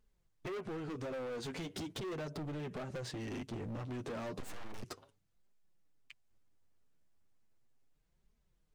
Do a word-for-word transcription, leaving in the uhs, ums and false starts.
¿Qué me puedes contar ahora de eso? ¿Qué, qué, qué era tu creepypasta así que más me te ha dado tu favorito?